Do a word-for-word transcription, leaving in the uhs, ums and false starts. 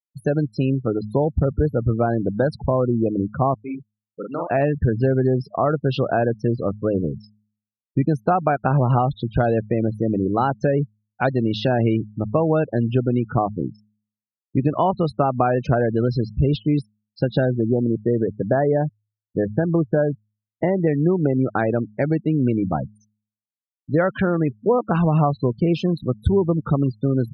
seventeen For the sole purpose of providing the best quality Yemeni coffee with no added preservatives, artificial additives, or flavors. You can stop by Qahwa House to try their famous Yemeni latte, Adani Shahi, Mafawad, and Jubani coffees. You can also stop by to try their delicious pastries, such as the Yemeni favorite Sabaya, their sambusas, and their new menu item, Everything Mini Bites. There are currently four Qahwa House locations, with two of them coming soon as